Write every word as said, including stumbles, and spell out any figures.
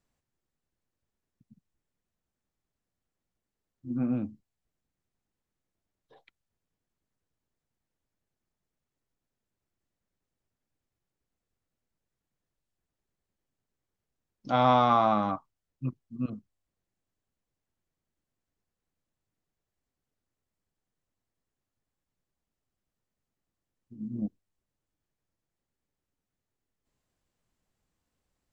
嗯嗯嗯啊，嗯嗯嗯